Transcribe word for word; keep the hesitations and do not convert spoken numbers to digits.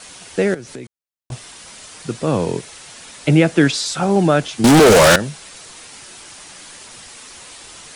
There's the, the boat. And yet there's so much more